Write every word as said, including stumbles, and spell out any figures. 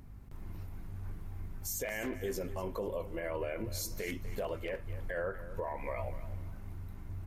Sam is an uncle of Maryland State Delegate Eric Bromwell.